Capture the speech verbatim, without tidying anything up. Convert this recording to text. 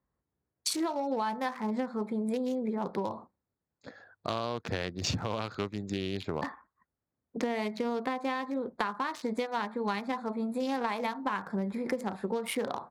其实我玩的还是和平精英比较多。OK， 你喜欢玩和平精英是吧？对，就大家就打发时间嘛，就玩一下和平精英，来两把可能就一个小时过去了。